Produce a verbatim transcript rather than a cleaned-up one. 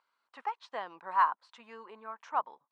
To fetch them, perhaps, to you in your trouble.